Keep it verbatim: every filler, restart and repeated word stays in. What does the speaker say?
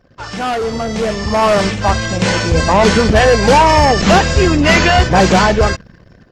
No, you must be a moron fucking idiot. I'm just saying, whoa! Fuck you, nigga! My God, you